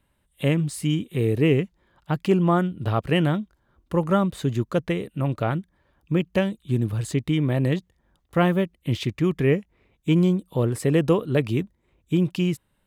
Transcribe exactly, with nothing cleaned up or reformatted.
ᱮᱢ ᱥᱤ ᱮ ᱨᱮ ᱟᱹᱠᱤᱞ ᱢᱟᱱ ᱫᱷᱟᱯ ᱨᱮᱱᱟᱜ ᱯᱨᱳᱜᱨᱟᱢ ᱥᱩᱡᱩᱠ ᱠᱟᱛᱮ ᱱᱚᱝᱠᱟᱱ ᱢᱤᱫᱴᱟᱝ ᱤᱭᱩᱱᱤᱵᱷᱟᱨᱥᱤᱴᱤ ᱢᱮᱱᱮᱡᱰᱼᱯᱨᱟᱭᱵᱷᱮᱴ ᱤᱱᱥᱴᱤᱴᱤᱭᱩᱴ ᱨᱮ ᱤᱧᱤᱧ ᱚᱞ ᱥᱮᱞᱮᱫᱚᱜ ᱞᱟᱹᱜᱤᱫ, ᱤᱧ ᱠᱤ